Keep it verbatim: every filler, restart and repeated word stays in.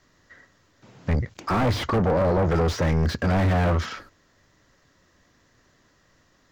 I scribble all over those things, and I have